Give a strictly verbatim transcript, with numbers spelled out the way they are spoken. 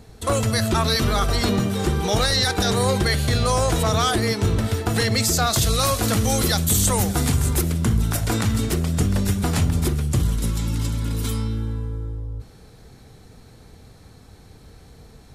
בחרים רעים מורה יתרו בחילו פרעים ומקסה שלו תבו יצו